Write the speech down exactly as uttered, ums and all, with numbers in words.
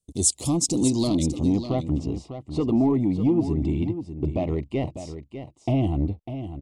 is constantly learning from your preferences. So the more you use Indeed, the better it gets. And